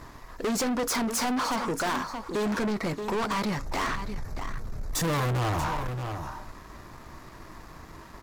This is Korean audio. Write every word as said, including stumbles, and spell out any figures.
의정부 참찬 허후가 임금을 뵙고 아뢰었다. 전하,